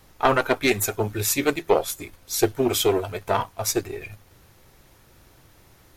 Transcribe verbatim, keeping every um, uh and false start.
Ha una capienza complessiva di posti, seppur solo la metà a sedere.